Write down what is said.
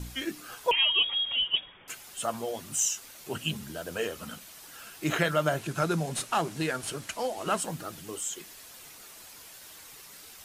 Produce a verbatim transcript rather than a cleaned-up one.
sa Måns och himlade med ögonen. I själva verket hade Måns aldrig ens hört talas om tant Mussi.